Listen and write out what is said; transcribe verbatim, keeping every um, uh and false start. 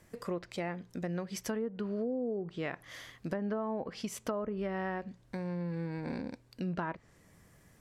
krótkie, będą historie długie, będą historie mm, bardzo